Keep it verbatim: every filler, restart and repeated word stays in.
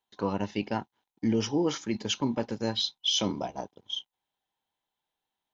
discográfica, los huevos fritos con patatas son baratos.